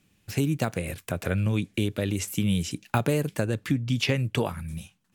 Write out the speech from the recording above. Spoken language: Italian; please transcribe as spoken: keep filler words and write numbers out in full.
ferita aperta tra noi e i palestinesi, aperta da più di cento anni.